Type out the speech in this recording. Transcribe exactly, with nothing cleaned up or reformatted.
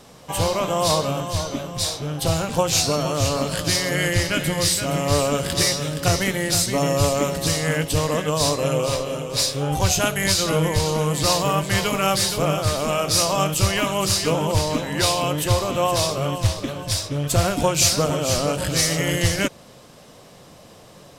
تو رو دارم ته خوشبختی نه تو سختی غمی نیست وقتی تو رو دارم خوشم این روزا میدونم فردا توی اون دنیا تو رو دارم ته خوشبختی